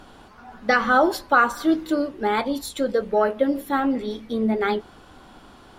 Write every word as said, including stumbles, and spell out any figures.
The house passed through marriage to the Boyton family in the nineteenth century.